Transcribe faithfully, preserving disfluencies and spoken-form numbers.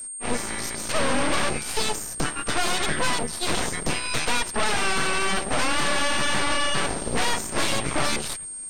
That's what I want. Wrestling crunch.